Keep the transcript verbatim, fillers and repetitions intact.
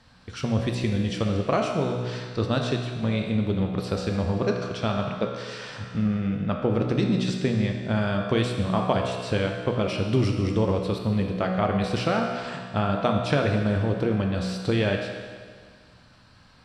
Якщо ми офіційно нічого не запрашували, то значить ми і не будемо про це сильно говорити. Хоча, наприклад, на по вертолітній частині е, поясню, Apache – це, по-перше, дуже-дуже дорого, це основний літак армії США. Е, там черги на його отримання стоять